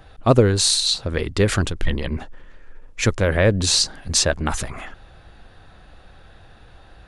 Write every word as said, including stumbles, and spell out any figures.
Others, of a different opinion, shook their heads and said nothing.